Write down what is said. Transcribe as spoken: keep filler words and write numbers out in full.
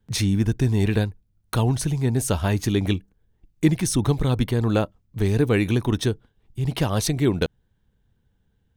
ജീവിതത്തെ നേരിടാൻ കൗൺസിലിംഗ് എന്നെ സഹായിച്ചില്ലെങ്കിൽ എനിക്ക് സുഖം പ്രാപിക്കാനുള്ള വേറെ വഴികളെക്കുറിച്ച് എനിക്ക് ആശങ്കയുണ്ട്.